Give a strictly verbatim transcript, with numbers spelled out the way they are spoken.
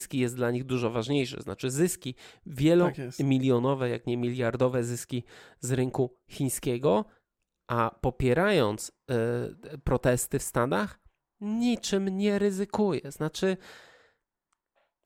jest dla nich dużo ważniejszy. Znaczy zyski wielomilionowe, jak nie miliardowe zyski z rynku chińskiego, a popierając y, protesty w Stanach, niczym nie ryzykuje. Znaczy